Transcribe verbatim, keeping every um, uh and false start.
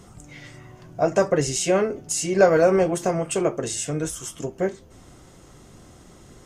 Alta precisión, sí, la verdad me gusta mucho la precisión de estos troopers.